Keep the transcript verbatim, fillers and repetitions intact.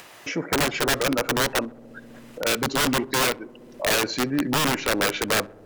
نشوف كمان شباب عندنا في الوطن بتغيروا القياده. يا سيدي قولوا ان شاء الله يا شباب